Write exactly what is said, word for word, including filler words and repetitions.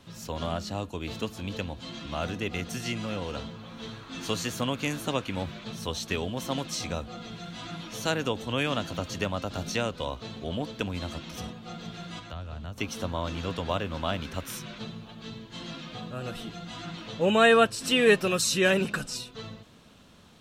その足運び一つ見てもまるで別人のようだ。そしてその剣さばきも、そして重さも違う。されどこのような形でまた立ち会うとは思ってもいなかったぞ。だがなぜ貴様は二度と我の前に立つ？あの日お前は父上との試合に勝ち、